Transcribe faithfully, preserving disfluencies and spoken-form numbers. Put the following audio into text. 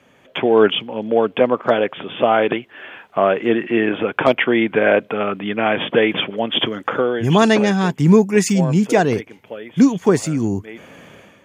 towards a more democratic society. Uh, it is a country that uh, the United States wants to encourage. မြန်မာနိုင်ငံဟာဒီမိုကရေစီနည်းကျတဲ့လူအဖွဲ့အစည်းကို